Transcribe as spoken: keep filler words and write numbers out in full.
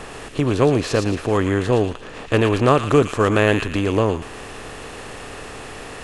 He was only seventy-four years old, and it was not good for a man to be alone.